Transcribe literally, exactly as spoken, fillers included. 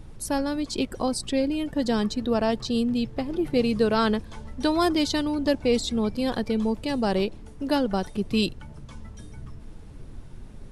ਸਾਲਾਂ ਵਿੱਚ ਇੱਕ ਆਸਟ੍ਰੇਲੀਅਨ ਖਜ਼ਾਨਚੀ ਦੁਆਰਾ ਚੀਨ ਦੀ ਪਹਿਲੀ ਫੇਰੀ ਦੌਰਾਨ ਦੋਵਾਂ ਦੇਸ਼ਾਂ ਨੂੰ ਦਰਪੇਸ਼ ਚੁਣੌਤੀਆਂ ਅਤੇ ਮੌਕਿਆਂ ਬਾਰੇ ਗੱਲਬਾਤ ਕੀਤੀ।